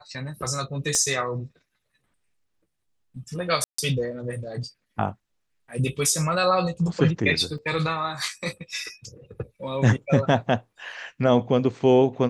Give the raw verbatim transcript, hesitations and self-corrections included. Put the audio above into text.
né? Fazendo acontecer algo. Muito legal a sua ideia, na verdade. Ah, Aí depois você manda lá o link do com podcast que certeza. eu quero dar uma, uma ouvida lá. Não, quando for, quando